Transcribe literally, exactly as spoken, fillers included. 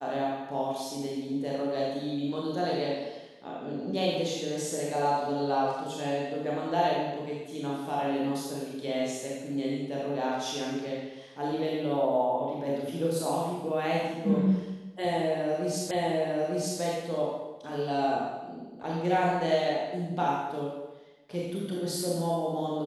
a porsi degli interrogativi, in modo tale che, uhm, niente ci deve essere calato dall'alto, cioè dobbiamo andare un pochettino a fare le nostre richieste e quindi ad interrogarci anche a livello, ripeto, filosofico, etico, Mh. ehm, ris ehm, rispetto al mhmm, al grande impatto che tutto questo nuovo mondo